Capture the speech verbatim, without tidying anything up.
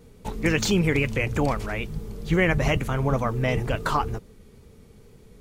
You're the team here to get Van Dorn, right? He ran up ahead to find one of our men who got caught in the...